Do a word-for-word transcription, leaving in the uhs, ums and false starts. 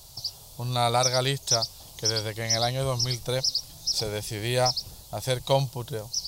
una larga lista que desde que en el año dos mil tres se decidía hacer cómputo